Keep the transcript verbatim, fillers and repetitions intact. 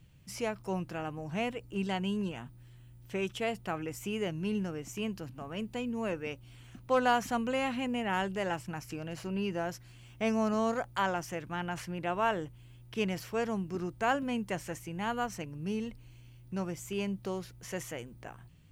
contra la mujer y la niña, fecha establecida en mil novecientos noventa y nueve por la Asamblea General de las Naciones Unidas en honor a las hermanas Mirabal, quienes fueron brutalmente asesinadas en mil novecientos sesenta.